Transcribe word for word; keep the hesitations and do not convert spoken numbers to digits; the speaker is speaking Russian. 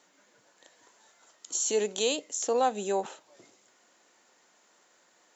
сергей соловьев